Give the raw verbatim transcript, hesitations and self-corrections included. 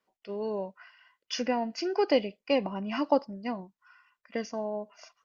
또 주변 친구들이 꽤 많이 하거든요. 그래서